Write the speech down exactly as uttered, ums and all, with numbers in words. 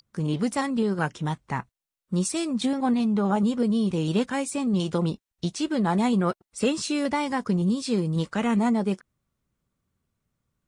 区に部残留が決まった。にせんじゅうごねん度はに部にいで入れ替え戦に挑み、いち部なないの専修大学ににじゅうにからななで